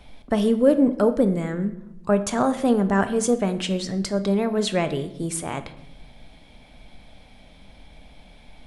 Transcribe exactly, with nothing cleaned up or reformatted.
But he wouldn't open them or tell a thing about his adventures until dinner was ready, he said.